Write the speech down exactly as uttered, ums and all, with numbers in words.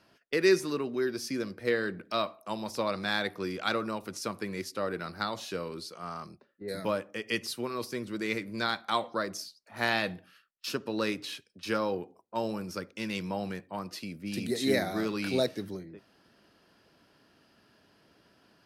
It is a little weird to see them paired up almost automatically. I don't know if it's something they started on house shows, um, yeah. but it's one of those things where they had not outright had Triple H, Joe, Owens like in a moment on T V to, get, to yeah, really collectively.